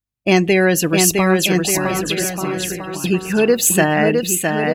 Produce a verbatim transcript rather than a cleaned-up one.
And there is a response. And there is a response. He could have said, he could have said,